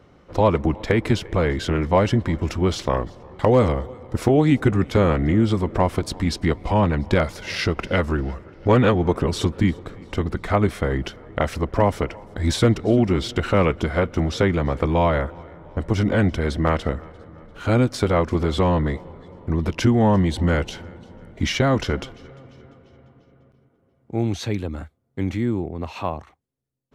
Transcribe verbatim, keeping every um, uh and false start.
Talib would take his place in inviting people to Islam. However, before he could return, news of the Prophet's peace be upon him death shook everyone. When Abu Bakr al-Siddiq took the caliphate after the Prophet, he sent orders to Khalid to head to Musaylama the liar and put an end to his matter. Khalid set out with his army, and when the two armies met, he shouted, O Musaylama, and you, O Nahar,